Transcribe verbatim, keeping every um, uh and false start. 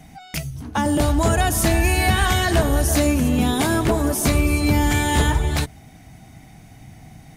Aló morosilla, aló seña,